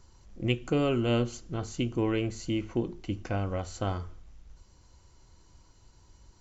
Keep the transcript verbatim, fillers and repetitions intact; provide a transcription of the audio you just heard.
Nicole loves Nasi Goreng Seafood Tiga Rasa